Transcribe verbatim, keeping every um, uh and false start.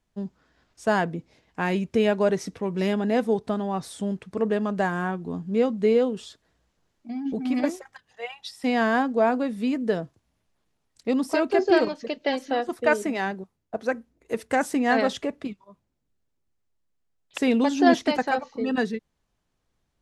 sabe? Aí tem agora esse problema, né? Voltando ao assunto, o problema da água. Meu Deus, o que vai Uhum. ser da gente sem a água? A água é vida. Eu não sei o que é Quantos pior, anos se que ficar tem sem sua luz ou ficar sem filha? água. Apesar de ficar sem água, É. acho que é pior. Sem luz, Quantos os anos tem mosquitos sua acabam filha? comendo a gente.